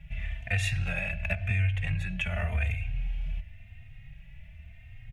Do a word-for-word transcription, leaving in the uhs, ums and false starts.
A silhouette appeared in the doorway.